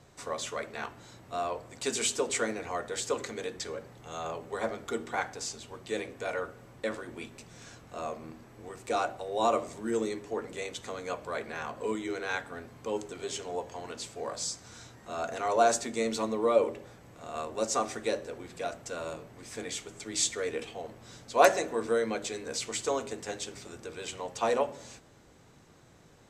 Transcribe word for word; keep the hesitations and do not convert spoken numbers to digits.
for us right now. Uh, the kids are still training hard. They're still committed to it. Uh, we're having good practices. We're getting better every week. Um, we've got a lot of really important games coming up right now. O U and Akron, both divisional opponents for us. Uh, and our last two games on the road. Uh, let's not forget that we've got, uh, we finished with three straight at home. So I think we're very much in this. We're still in contention for the divisional title.